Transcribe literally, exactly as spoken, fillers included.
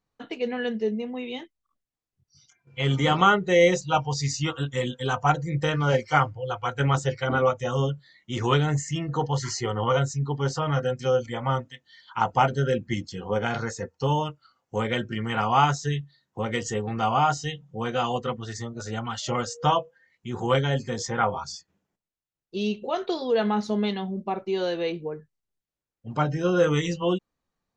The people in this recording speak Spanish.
que no lo entendí muy bien. El diamante es la posición, el- el- la parte interna del campo, la parte más cercana al bateador, y juegan cinco posiciones, juegan cinco personas dentro del diamante, aparte del pitcher. Juega el receptor, juega el primera base, juega el segunda base, juega otra posición que se llama shortstop y juega el tercera base. ¿Y cuánto dura más o menos un partido de béisbol? Un partido de béisbol